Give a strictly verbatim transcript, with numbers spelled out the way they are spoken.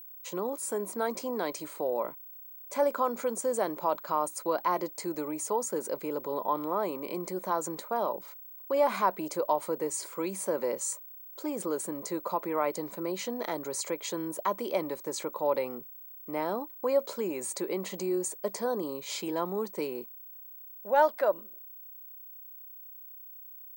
Since nineteen ninety-four. Teleconferences and podcasts were added to the resources available online in two thousand twelve. We are happy to offer this free service. Please listen to copyright information and restrictions at the end of this recording. Now, we are pleased to introduce Attorney Sheila Murthy. Welcome.